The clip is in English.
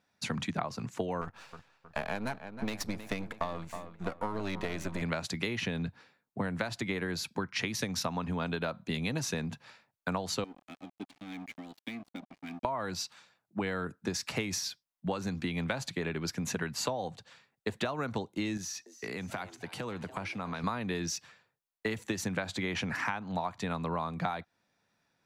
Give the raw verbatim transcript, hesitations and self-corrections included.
It's from two thousand four. And that, and that makes me think of the early days of the investigation, where investigators were chasing someone who ended up being innocent, and also of the time Charles Bain spent behind bars, where this case wasn't being investigated. It was considered solved. If Dalrymple is, in fact, the killer, the question on my mind is, if this investigation hadn't locked in on the wrong guy,